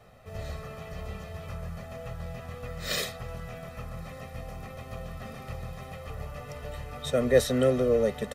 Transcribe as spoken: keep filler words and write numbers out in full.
So I'm guessing no little like